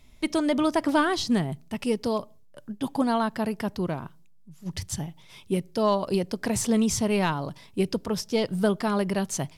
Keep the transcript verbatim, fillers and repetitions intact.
by to nebylo tak vážné, tak je to dokonalá karikatura vůdce. Je to, je to kreslený seriál. Je to prostě velká legrace.